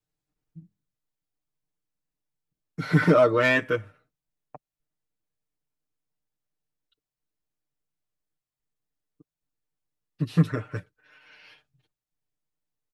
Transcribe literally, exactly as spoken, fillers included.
Aguenta.